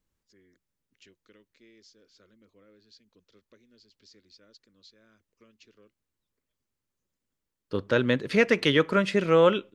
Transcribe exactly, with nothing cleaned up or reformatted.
Este, yo creo que sa- sale mejor a veces encontrar páginas especializadas que no sea Crunchyroll. Totalmente. Fíjate que yo Crunchyroll